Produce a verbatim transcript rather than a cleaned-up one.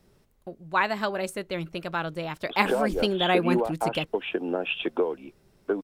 why the hell would I sit there and think about a day after everything that I went through to get... osiemnaście goli. Był